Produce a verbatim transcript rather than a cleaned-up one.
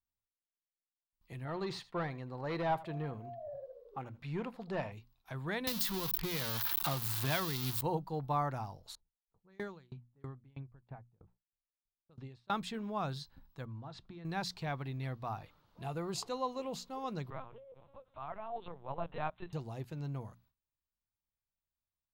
In early spring, in the late afternoon, on a beautiful day, I ran into a pair of very vocal barred owls. Clearly, they were being protective. So the assumption was there must be a nest cavity nearby. Now, there was still a little snow on the ground, but barred owls are well adapted to life in the north.